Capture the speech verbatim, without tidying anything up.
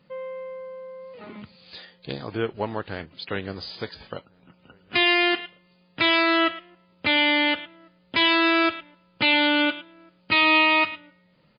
Okay, I'll do it one more time, starting on the sixth fret.